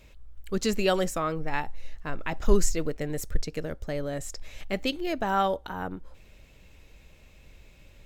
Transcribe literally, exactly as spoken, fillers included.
which is the only song that um, I posted within this particular playlist. And thinking about um,